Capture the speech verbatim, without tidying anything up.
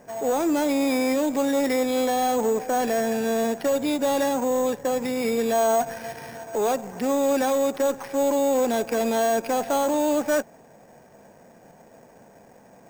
ومن يضلل الله فلن تجد له سبيلا ودوا لو تكفرون كما كفروا